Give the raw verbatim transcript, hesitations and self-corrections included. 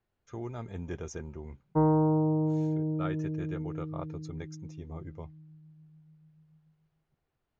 Schon am Ende der Sendung leitete der Moderator zum nächsten Thema über.